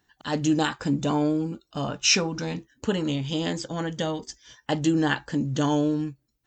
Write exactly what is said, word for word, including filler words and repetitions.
I do not condone uh, children putting their hands on adults. I do not condone